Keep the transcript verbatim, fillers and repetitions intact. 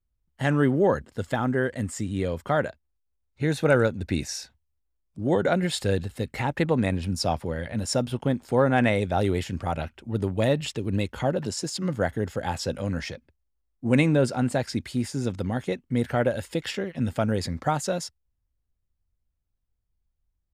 Henry Ward, the founder and C E O of Carta. Here's what I wrote in the piece. Ward understood that cap table management software and a subsequent four oh nine A valuation product were the wedge that would make Carta the system of record for asset ownership. Winning those unsexy pieces of the market made Carta a fixture in the fundraising process